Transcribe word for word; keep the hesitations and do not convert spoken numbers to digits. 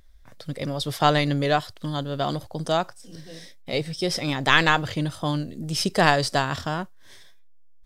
Toen ik eenmaal was bevallen in de middag, toen hadden we wel nog contact. Mm-hmm. Eventjes. En ja, daarna beginnen gewoon die ziekenhuisdagen.